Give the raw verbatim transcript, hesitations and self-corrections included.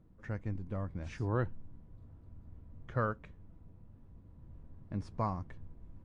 Trek Into Darkness. Sure. Kirk and Spock